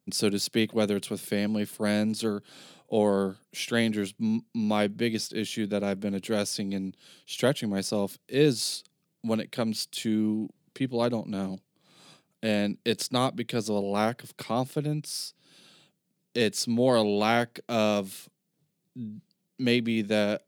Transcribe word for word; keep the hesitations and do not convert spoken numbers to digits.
and so to speak, whether it's with family, friends, or or strangers. M- my biggest issue that I've been addressing and stretching myself is when it comes to people I don't know. And it's not because of a lack of confidence. It's more a lack of maybe that